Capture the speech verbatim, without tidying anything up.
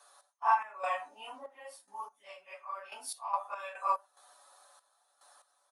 However, numerous bootleg recordings offer a